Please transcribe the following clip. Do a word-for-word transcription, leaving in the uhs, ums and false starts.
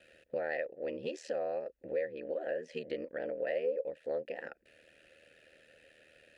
Why, when he saw where he was, he didn't run away or flunk out.